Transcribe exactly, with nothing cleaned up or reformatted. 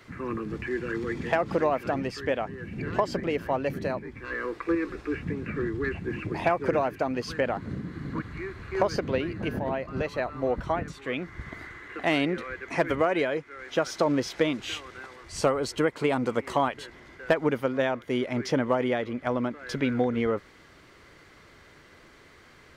On the two-day weekend. How could I have done this better? Possibly if I left out... How could I have done this better? Possibly if I let out more kite string and had the radio just on this bench, so it was directly under the kite. That would have allowed the antenna radiating element to be more near a